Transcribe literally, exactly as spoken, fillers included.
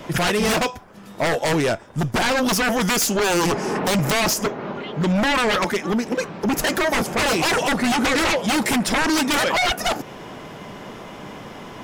Fighting it up. Oh, oh yeah. The battle was over this way, and thus the the murderer. Okay, let me let me let me take over this fight. Oh, okay, you can do it. You can totally do it.